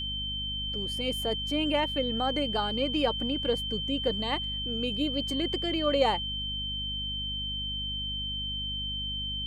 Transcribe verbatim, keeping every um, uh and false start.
तुसें सच्चें गै फिल्मा दे गाने दी अपनी प्रस्तुति कन्नै मिगी विचलत करी ओड़ेआ ऐ।